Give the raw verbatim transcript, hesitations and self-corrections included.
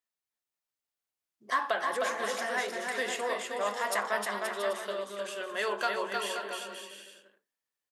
他本来就是律师，他已经退休了，然后他假扮成一个很就是没有干过律师。